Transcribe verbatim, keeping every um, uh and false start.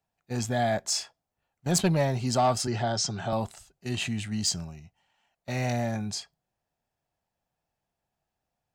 is that Vince McMahon, he's obviously had some health issues recently. And